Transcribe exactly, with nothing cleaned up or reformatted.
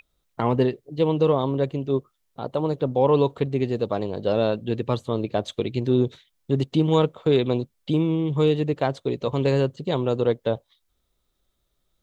আমাদের যেমন ধরো আমরা কিন্তু আহ, তেমন একটা বড় লক্ষ্যের দিকে যেতে পারি না যারা যদি পার্সোনালি কাজ করি, কিন্তু যদি টিম ওয়ার্ক হয়ে মানে টিম হয়ে যদি কাজ করি তখন দেখা যাচ্ছে কি আমরা ধরো একটা